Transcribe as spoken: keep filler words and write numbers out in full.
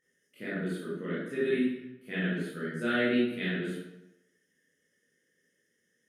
Cannabis for productivity, cannabis for anxiety, cannabis